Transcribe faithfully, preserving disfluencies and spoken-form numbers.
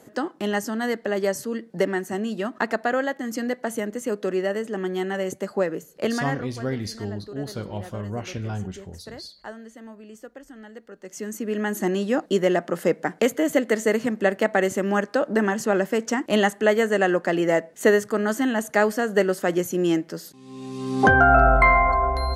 en la zona de Playa Azul de Manzanillo acaparó la atención de paseantes y autoridades la mañana de este jueves. El mar Some Israeli schools also offer Russian language courses, a donde se movilizó personal de Protección Civil Manzanillo y de la Profepa. Este es el tercer ejemplar que aparece muerto de marzo a la fecha en las playas de la localidad. Se desconocen las causas de los fallecimientos.